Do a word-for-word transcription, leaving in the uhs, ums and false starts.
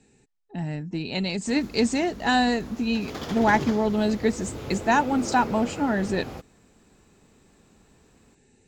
Uh, the and is it is it uh, the the Wacky World of Mezgris? Is is that one stop motion or is it?